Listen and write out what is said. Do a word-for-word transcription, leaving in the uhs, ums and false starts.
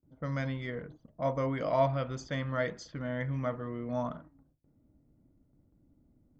for many years, although we all have the same rights to marry whomever we want.